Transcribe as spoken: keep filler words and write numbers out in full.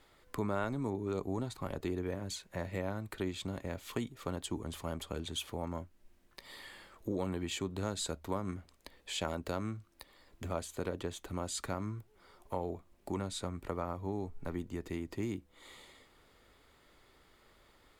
På mange måder understreger dette vers, at Herren Krishna er fri for naturens fremtrædelsesformer. Ordene Vishuddha Sattvam, Shantam, Dvastarajastamaskham og Gunasam Pravaho Navidyate